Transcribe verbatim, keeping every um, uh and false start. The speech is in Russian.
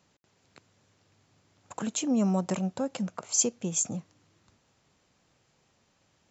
включи мне модерн токинг все песни